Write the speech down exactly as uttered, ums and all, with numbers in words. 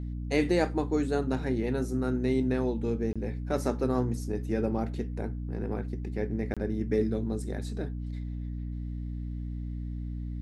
Evde yapmak o yüzden daha iyi. En azından neyin ne olduğu belli. Kasaptan almışsın eti ya da marketten. Yani marketteki eti ne kadar iyi belli olmaz gerçi de.